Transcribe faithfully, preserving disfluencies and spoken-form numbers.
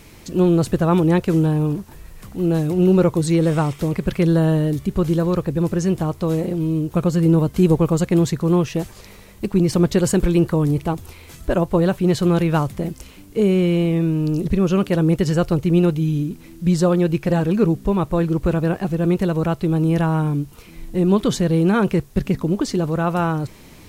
non aspettavamo neanche un, un, un numero così elevato, anche perché il, il tipo di lavoro che abbiamo presentato è un, qualcosa di innovativo, qualcosa che non si conosce, e quindi insomma c'era sempre l'incognita, però poi alla fine sono arrivate. E, il primo giorno chiaramente c'è stato un attimino di bisogno di creare il gruppo, ma poi il gruppo era ver- ha veramente lavorato in maniera eh, molto serena, anche perché comunque si lavorava